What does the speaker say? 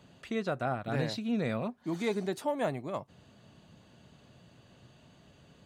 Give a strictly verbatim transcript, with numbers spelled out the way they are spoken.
피해자다라는 네. 식이네요. 이게 근데 처음이 아니고요.